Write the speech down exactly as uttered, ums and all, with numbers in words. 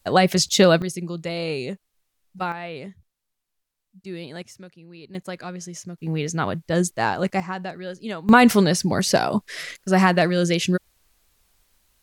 Life is chill every single day by doing like smoking weed. And it's like, obviously smoking weed is not what does that. Like I had that realization, you know, mindfulness more so, because I had that realization